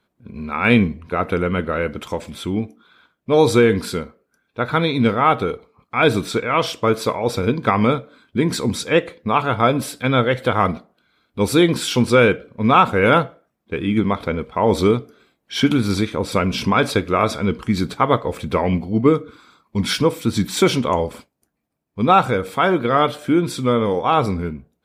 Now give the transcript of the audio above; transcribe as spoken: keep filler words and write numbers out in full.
Nein, gab der Lämmergeier betroffen zu. No, sagen sie, da kann ich Ihnen raten. Also zuerst bald sie außer hingamme, links ums Eck, nachher Hans in der rechte Hand. Noch segen's schon selb. Und nachher, der Igel machte eine Pause, schüttelte sich aus seinem Schmalzerglas eine Prise Tabak auf die Daumengrube und schnupfte sie zischend auf. Und nachher, feilgrad, führen zu einer Oasen hin.